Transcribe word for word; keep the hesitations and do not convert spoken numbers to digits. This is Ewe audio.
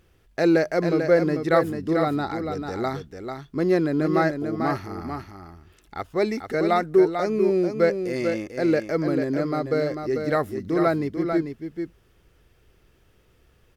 ele eme be nedzra vudo la na agbledela menye nenema o mahã. Aƒelike la ɖo eŋu be ele eme nenema be yedzra vudo la nɛ pɛpɛ.